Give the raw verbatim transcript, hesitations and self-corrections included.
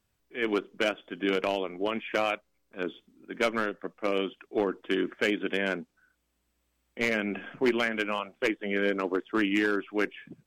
it was best to do it all in one shot, as the governor had proposed, or to phase it in. And we landed on phasing it in over three years, which